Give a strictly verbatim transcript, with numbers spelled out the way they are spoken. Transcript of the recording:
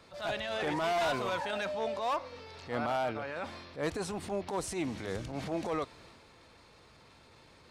Nos ha venido de visita su versión de Funko. Qué malo. Este es un Funko simple, un Funko lo